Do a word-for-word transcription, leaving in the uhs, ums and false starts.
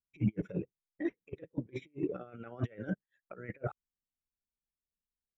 ফিরিয়ে ফেলে। হ্যাঁ? এটা খুব বেশি আ নেওয়া যায় না। কারণ এটা